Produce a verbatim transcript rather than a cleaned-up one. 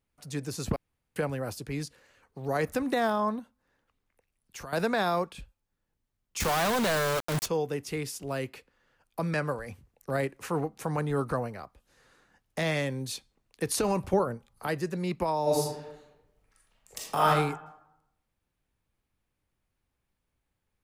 to do this as well. Family recipes. Write them down. Try them out. Trial and error until they taste like a memory, right? For from when you were growing up. And it's so important. I did the meatballs. I